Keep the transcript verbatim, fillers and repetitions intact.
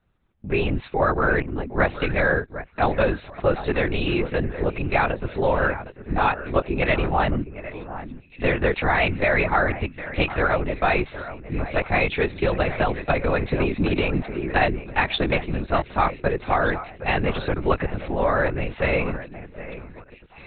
leans forward, like resting their elbows close to their knees and looking down at the floor, not looking at anyone. They're, they're trying very hard to take their own advice. Psychiatrists heal thyself by going to these meetings and actually making themselves talk, but it's hard. And they just sort of look at the floor and they say,